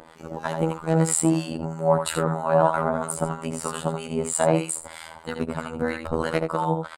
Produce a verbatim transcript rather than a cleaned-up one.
I think we're going to see more turmoil around some of these social media sites. They're becoming very political.